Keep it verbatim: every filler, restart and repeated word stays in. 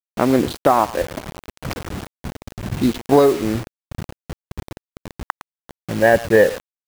I'm going to stop it. She's floating. And that's it.